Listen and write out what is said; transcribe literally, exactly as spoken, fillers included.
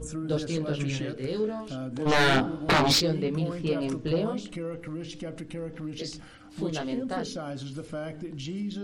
doscientos millones de euros, una previsión de mil cien empleos. Es fundamental